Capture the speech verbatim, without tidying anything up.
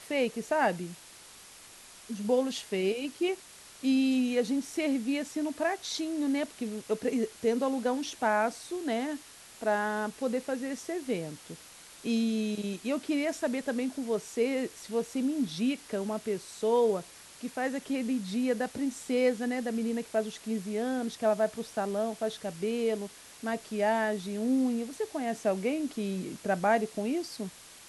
fake, sabe? Os bolos fake. E a gente servia assim no pratinho, né? Porque eu pretendo alugar um espaço, né? Para poder fazer esse evento. E, e eu queria saber também com você se você me indica uma pessoa que faz aquele dia da princesa, né? Da menina que faz os quinze anos, que ela vai para o salão, faz cabelo, maquiagem, unha. Você conhece alguém que trabalhe com isso?